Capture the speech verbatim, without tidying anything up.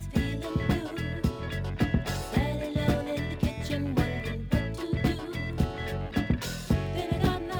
Sat alone in the kitchen wondering what to do. Then I got an